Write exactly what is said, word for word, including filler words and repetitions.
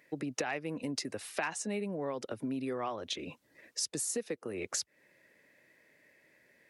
We'll be diving into the fascinating world of meteorology, specifically exp-